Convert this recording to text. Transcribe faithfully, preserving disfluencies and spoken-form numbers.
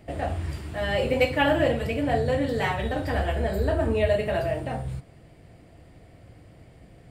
ഇതിന്റെ കളർ വരുമ്പോഴത്തേക്ക് നല്ലൊരു ലാവൻഡർ കളറാണ്, നല്ല ഭംഗിയുള്ള ഒരു കളറാണ് കേട്ടോ.